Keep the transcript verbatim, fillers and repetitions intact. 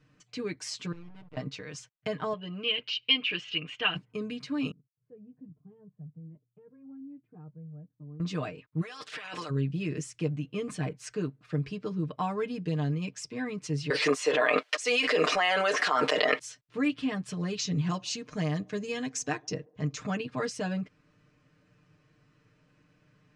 to extreme adventures and all the niche, interesting stuff in between. So you can plan something that everyone you're traveling with will enjoy. Real traveler reviews give the inside scoop from people who've already been on the experiences you're considering, so you can plan with confidence. Free cancellation helps you plan for the unexpected, and twenty-four seven